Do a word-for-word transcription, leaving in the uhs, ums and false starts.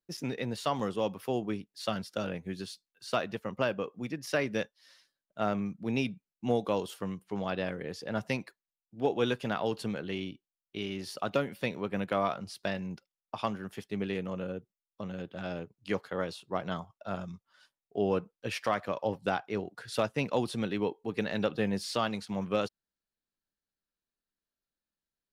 this in the, in the summer as well, before we signed Sterling, who's a slightly different player, but we did say that um, we need more goals from from wide areas. And I think what we're looking at ultimately is, I don't think we're going to go out and spend one hundred fifty million on a on a uh, Gyökeres right now, um, or a striker of that ilk. So I think ultimately what we're going to end up doing is signing someone versatile